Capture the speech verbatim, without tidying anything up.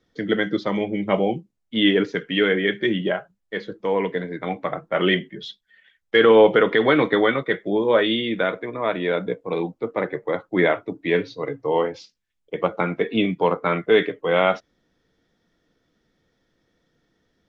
Simplemente usamos un jabón y el cepillo de dientes y ya, eso es todo lo que necesitamos para estar limpios. Pero, pero qué bueno, qué bueno que pudo ahí darte una variedad de productos para que puedas cuidar tu piel, sobre todo es, es bastante importante de que puedas